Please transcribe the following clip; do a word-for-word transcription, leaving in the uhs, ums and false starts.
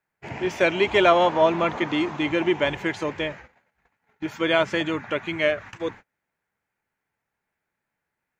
इस सैलरी के अलावा वॉलमार्ट के दी, दीगर भी बेनिफिट्स होते हैं, जिस वजह से जो ट्रकिंग है वो